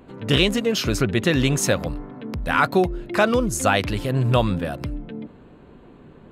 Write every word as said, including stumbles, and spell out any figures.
Drehen Sie den Schlüssel bitte links herum. Der Akku kann nun seitlich entnommen werden.